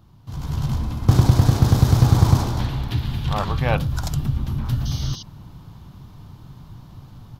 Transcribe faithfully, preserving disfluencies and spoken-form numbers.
Alright, we're good.